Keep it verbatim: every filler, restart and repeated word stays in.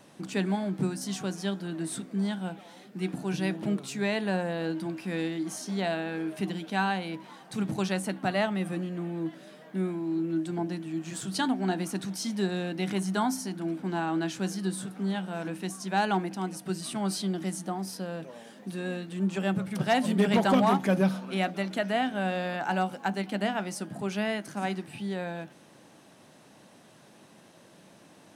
Actuellement, on peut aussi choisir de, de soutenir des projets ponctuels. Euh, donc euh, ici, euh, Federica et tout le projet Sept Palerme est venu nous, nous, nous demander du, du soutien. Donc on avait cet outil de, des résidences et donc on a, on a choisi de soutenir le festival en mettant à disposition aussi une résidence euh, de, d'une durée un peu plus brève, d'une durée d'un mois. Abdelkader Et Abdelkader, euh, alors Abdelkader avait ce projet, travaille depuis... Euh,